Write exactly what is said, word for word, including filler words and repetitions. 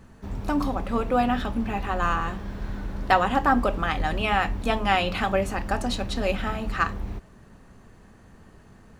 ต้องขอโทษด้วยนะคะคุณแพรธาราแต่ว่าถ้าตามกฎหมายแล้วเนี่ยยังไงทางบริษัทก็จะชดเชยให้ค่ะ